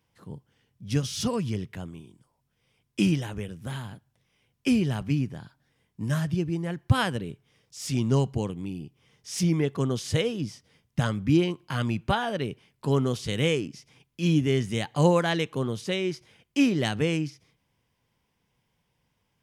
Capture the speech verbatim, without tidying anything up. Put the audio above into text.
Dijo, yo soy el camino y la verdad y la vida. Nadie viene al Padre sino por mí. Si me conocéis, también a mi Padre conoceréis. Y desde ahora le conocéis y le habéis